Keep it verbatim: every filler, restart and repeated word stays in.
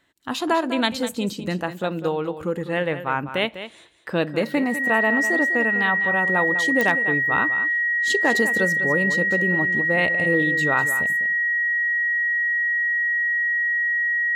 Așadar, din acest incident aflăm două lucruri relevante, că defenestrarea nu se referă neapărat la uciderea cuiva și că acest război începe din motive religioase.